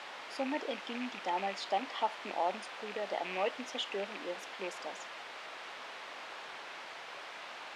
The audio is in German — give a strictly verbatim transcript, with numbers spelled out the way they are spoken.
Somit entgingen die damals standhaften Ordensbrüder der erneuten Zerstörung ihres Klosters.